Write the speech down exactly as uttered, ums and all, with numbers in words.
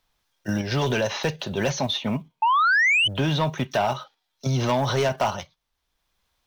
Le jour de la fête de l'Ascension, deux ans plus tard, Ivan réapparaît.